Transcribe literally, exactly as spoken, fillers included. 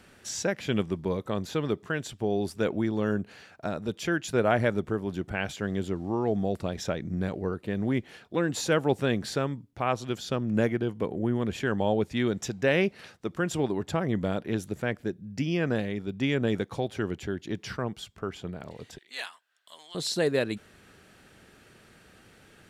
section of the book on some of the principles that we learned. Uh, the church that I have the privilege of pastoring is a rural multi-site network, and we learned several things, some positive, some negative, but we want to share them all with you. And today, the principle that we're talking about is the fact that D N A, the D N A, the culture of a church, it trumps personality. Yeah. Let's say that again.